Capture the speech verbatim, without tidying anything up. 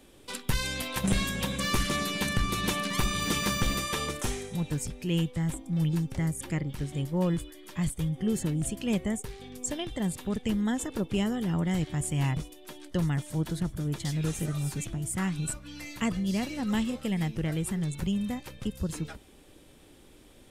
Motocicletas, mulitas, carritos de golf, hasta incluso bicicletas, son el transporte más apropiado a la hora de pasear, tomar fotos aprovechando los hermosos paisajes, admirar la magia que la naturaleza nos brinda y por supuesto